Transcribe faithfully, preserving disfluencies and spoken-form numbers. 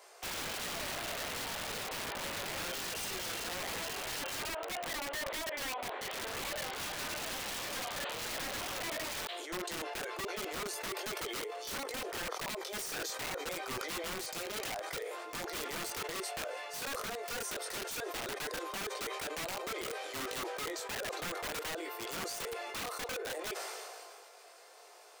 YouTube पर googly news देखने के लिए यूट्यूब डॉट कॉम की सर्च बार में गूगली न्यूज टीवी टाइप करें। गूगली न्यूज के पेज पर सुर्ख रंग के सब्सक्रिप्शन वाले बटन पर क्लिक करना ना भूलिए। यूट्यूब पेज पर अपलोड होने वाली वीडियो से